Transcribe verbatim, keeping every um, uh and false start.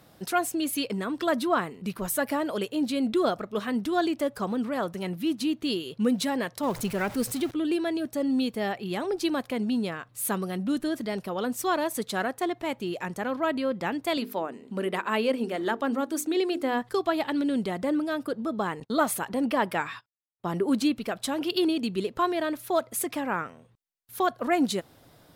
Transmisi enam kelajuan dikuasakan oleh enjin dua perpuluhan dua liter Common Rail dengan V G T, menjana tork tiga ratus tujuh puluh lima Newton meter yang menjimatkan minyak, sambungan Bluetooth dan kawalan suara secara telepati antara radio dan telefon, meredah air hingga lapan ratus milimeter, keupayaan menunda dan mengangkut beban, lasak dan gagah. Pandu uji pikap canggih ini di bilik pameran Ford sekarang. Ford Ranger.